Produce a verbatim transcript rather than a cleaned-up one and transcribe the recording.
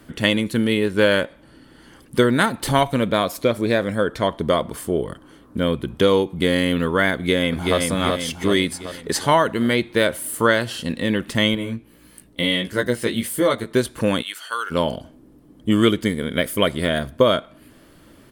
entertaining to me is that they're not talking about stuff we haven't heard talked about before. You know, the dope game, the rap game, hustling out the streets. It's hard to make that fresh and entertaining. And cause like I said, you feel like at this point you've heard it all. You really think, I feel like you have. But